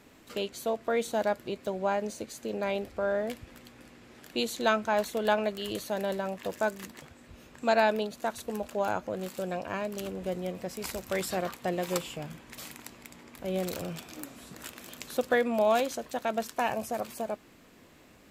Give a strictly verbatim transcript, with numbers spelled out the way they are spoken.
cake. Super sarap ito. one sixty-nine per piece lang. Kaso lang, nag-iisa na lang to. Pag maraming stocks, kumukuha ako nito ng anim. Ganyan. Kasi super sarap talaga siya. Ayan, oh. Super moist. At saka basta, ang sarap-sarap.